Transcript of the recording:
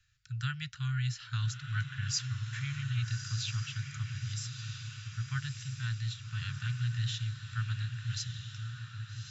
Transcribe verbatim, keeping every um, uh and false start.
The dormitories housed workers from tree-related construction companies, reportedly managed by a Bangladeshi permanent resident.